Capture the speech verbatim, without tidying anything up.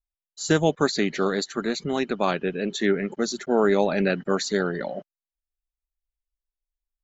Civil procedure is traditionally divided into inquisitorial and adversarial.